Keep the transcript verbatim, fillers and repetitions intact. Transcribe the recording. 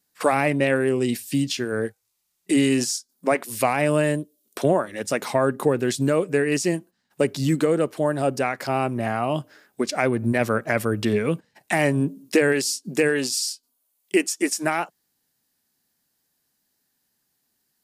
primarily feature is like violent porn. It's like hardcore. There's no, there isn't like you go to pornhub dot com now, which I would never, ever do. And there's, there's, it's, it's not